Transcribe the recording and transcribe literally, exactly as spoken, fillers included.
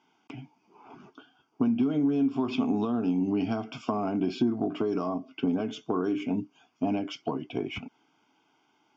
Okay. When doing reinforcement learning, we have to find a suitable trade-off between exploration and exploitation.